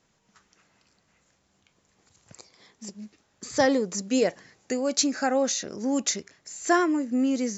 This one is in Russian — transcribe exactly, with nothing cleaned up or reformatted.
салют сбер ты очень хороший лучший самый в мире сбер